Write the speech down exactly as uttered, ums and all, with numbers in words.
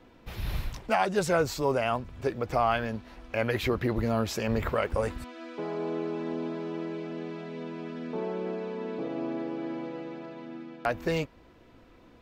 No, I just gotta slow down, take my time, and, and make sure people can understand me correctly. I think